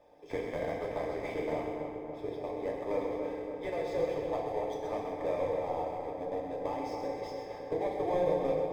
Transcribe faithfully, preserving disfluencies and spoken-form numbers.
You know, social platforms come and go, uh, in the MySpace. But what's the one of the